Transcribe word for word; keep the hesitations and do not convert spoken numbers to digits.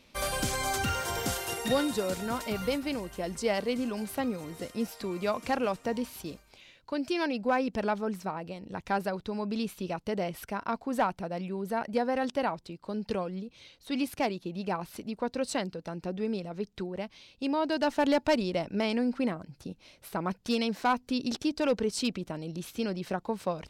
Buongiorno e benvenuti al G R di Lumsa News, in studio Carlotta Dessì. Continuano i guai per la Volkswagen, la casa automobilistica tedesca accusata dagli U S A di aver alterato i controlli sugli scarichi di gas di quattrocentottantaduemila vetture in modo da farle apparire meno inquinanti. Stamattina, infatti, il titolo precipita nel listino di Francoforte